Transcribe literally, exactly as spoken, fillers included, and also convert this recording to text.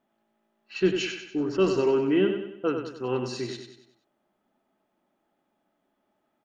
Kečč wwet aẓru-nni ad d-ffɣen seg-s.